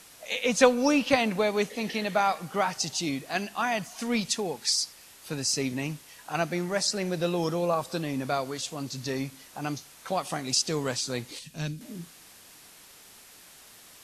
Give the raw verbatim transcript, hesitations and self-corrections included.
It's a weekend where we're thinking about gratitude. And I had three talks for this evening. And I've been wrestling with the Lord all afternoon about which one to do. And I'm quite frankly still wrestling. Um,